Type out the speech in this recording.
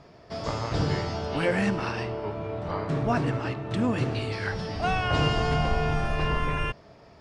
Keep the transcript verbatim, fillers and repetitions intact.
Where am I? What am I doing here?